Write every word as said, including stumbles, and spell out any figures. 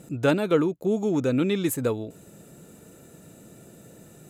ದನಗಳು ಕೂಗುವುದನ್ನು ನಿಲ್ಲಿಸಿದವು.